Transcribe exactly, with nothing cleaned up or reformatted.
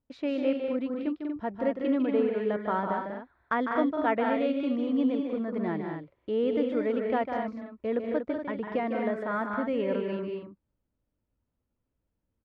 ഒഡീഷയിലെ പുരിക്കും ഭദ്രക്കിനുമിടയിലുള്ള പാത അല്പം കടലിലേക്ക് നീങ്ങി നിൽക്കുന്നതിനാൽ ഏത് ചുഴലിക്കാറ്റിനും എളുപ്പത്തിൽ അടിക്കാനുള്ള സാധ്യതയേറുകയും